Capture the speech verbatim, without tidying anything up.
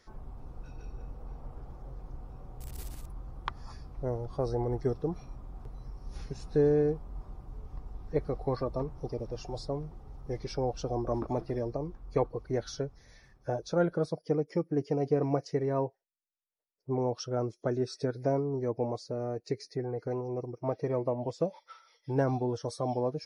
Kazıyımını gördüm. Üstte eko kojadan, eğer adashmasam, yoki shunga o'xshagan bir materialdan yopiq, yaxshi. Chiroyli krossovkalar ko'p, lekin agar material bunga o'xshagan polyesterdan yo bo'lmasa tekstilniy bir materialdan bo'lsa, nam bo'lish oson bo'ladi.